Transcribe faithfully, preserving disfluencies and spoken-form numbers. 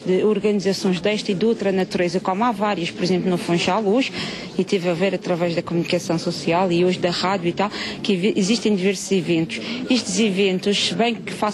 de organizações desta e de outra natureza, como há várias, por exemplo, no Funchal, hoje, e teve a ver através da comunicação social e hoje da rádio e tal, que existem diversos eventos. Estes eventos, se bem que façam